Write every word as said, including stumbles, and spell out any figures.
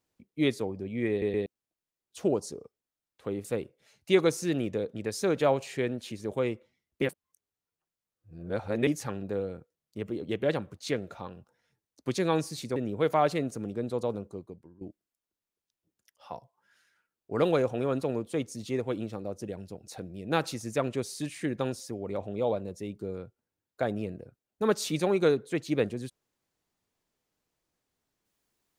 越走的越挫折、颓废。第二个是你的你的社交圈其实会变，嗯，很非常的，也不也不要讲不健康，不健康是其中，你会发现怎么你跟周遭人格格不入。好，我认为红药丸中毒最直接的会影响到这两种层面，那其实这样就失去了当时我聊红药丸的这个概念了。那么其中一个最基本就是。